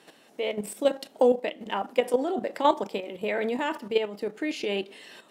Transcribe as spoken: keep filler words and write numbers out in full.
been flipped open. Now it gets a little bit complicated here, and you have to be able to appreciate